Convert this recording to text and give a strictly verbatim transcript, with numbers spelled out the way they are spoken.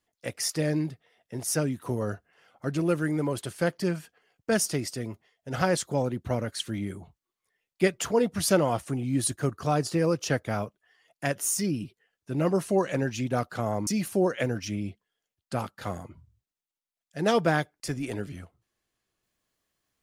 Extend, and Cellucor are delivering the most effective, best tasting, and highest quality products for you. Get twenty percent off when you use the code Clydesdale at checkout at C, the number four energy dot com, C four energy dot com. And now back to the interview.